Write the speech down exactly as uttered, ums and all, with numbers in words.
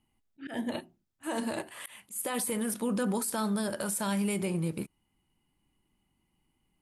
İsterseniz burada Bostanlı sahile de inebilirsiniz.